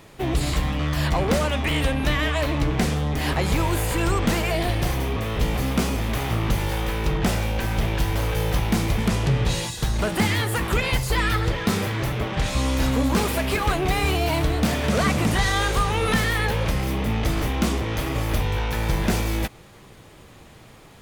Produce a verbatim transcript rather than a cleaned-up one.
I wanna be the man I used to be. But there's a creature who looks like you and me, like a devil man.